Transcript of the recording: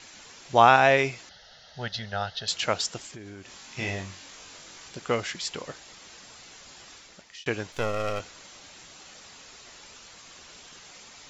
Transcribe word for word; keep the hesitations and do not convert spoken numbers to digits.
Why would you not just trust the food in the grocery store? Like, shouldn't the